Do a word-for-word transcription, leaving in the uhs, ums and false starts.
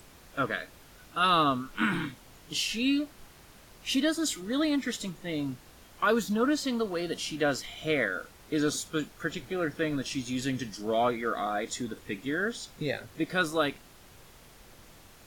Okay. Um, she, she does this really interesting thing. I was noticing the way that she does hair is a sp- particular thing that she's using to draw your eye to the figures. Yeah. Because, like,